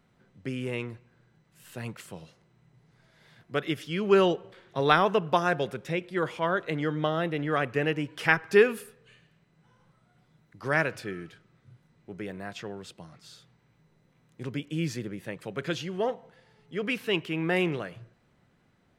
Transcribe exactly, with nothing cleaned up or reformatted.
being thankful. But if you will allow the Bible to take your heart and your mind and your identity captive, gratitude will be a natural response. It'll be easy to be thankful because you won't, you'll be thinking mainly